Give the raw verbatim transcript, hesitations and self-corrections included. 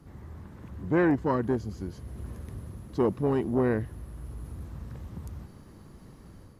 very far distances to a point where